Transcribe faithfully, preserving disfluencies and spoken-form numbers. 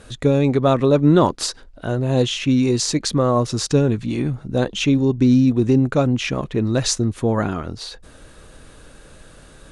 is going about eleven knots, and as she is six miles astern of you, that she will be within gunshot in less than four hours.